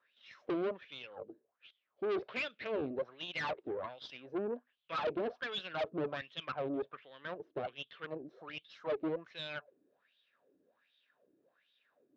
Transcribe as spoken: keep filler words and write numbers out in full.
Schofield, whose campaign was lead out here all season, but I guess there was enough momentum behind his performance that he couldn't free strike into